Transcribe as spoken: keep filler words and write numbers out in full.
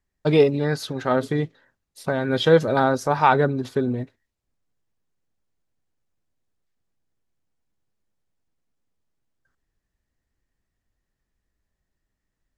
فاجئ الناس ومش عارف ايه. فيعني انا شايف، انا صراحة عجبني الفيلم يعني.